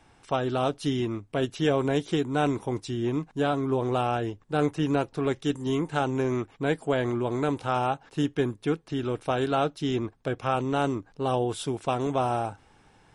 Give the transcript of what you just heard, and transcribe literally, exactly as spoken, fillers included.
ฝ่ายลาวจีนไปเที่ยวในเขตนั่นของจีนอย่างหลวงลายดังที่นักธุรกิจหญิงท่านหนึ่งในแขวงหลวงน้ำทาที่เป็นจุดที่รถไฟลาวจีนไปผ่านนั่นเล่าสู่ฟังว่า